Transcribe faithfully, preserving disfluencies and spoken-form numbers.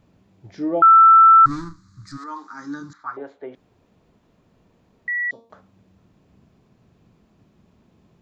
Jurong, Jurong Island Fire Station.